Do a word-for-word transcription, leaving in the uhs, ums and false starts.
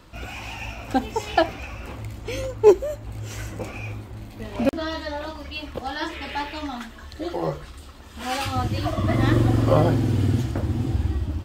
Wala sa tato mo. Wala ko, tingin ka na.